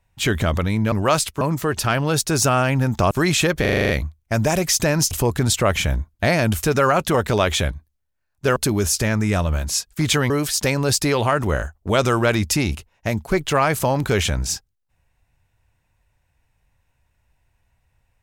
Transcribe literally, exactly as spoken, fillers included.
Your company known Rust prone for timeless design and thought-free shipping. And that extends to full construction and to their outdoor collection. They're to withstand the elements, featuring proof stainless steel hardware, weather-ready teak, and quick-dry foam cushions.